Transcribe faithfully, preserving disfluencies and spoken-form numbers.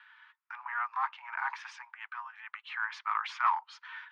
then we are unlocking and accessing the ability to be curious about ourselves.